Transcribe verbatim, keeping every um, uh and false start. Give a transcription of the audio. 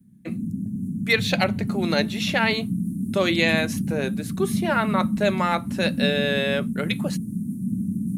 Pierwszy artykuł na dzisiaj to jest dyskusja na temat e, request